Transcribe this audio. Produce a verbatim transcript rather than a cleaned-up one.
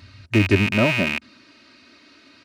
They didn't know him.